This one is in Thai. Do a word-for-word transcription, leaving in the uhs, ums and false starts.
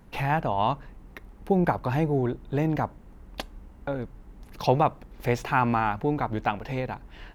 แคทหรอผู้กำกับก็ให้กูเล่นกับเออเขาแบบเฟซไทม์มาผู้กำกับอยู่ต่างประเทศอ่ะ